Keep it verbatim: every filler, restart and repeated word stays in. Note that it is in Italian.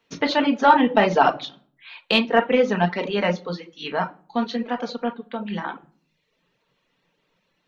Specializzò nel paesaggio e intraprese una carriera espositiva concentrata soprattutto a Milano.